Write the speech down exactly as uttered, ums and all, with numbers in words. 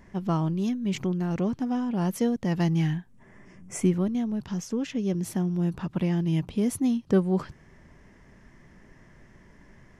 волне Международного радио Тайваня. Сегодня мы послушаем самые популярные песни двух